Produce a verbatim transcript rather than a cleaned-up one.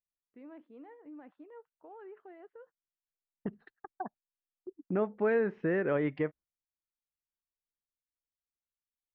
¿Te imaginas? ¿Te imaginas cómo dijo eso? No puede ser. Oye, qué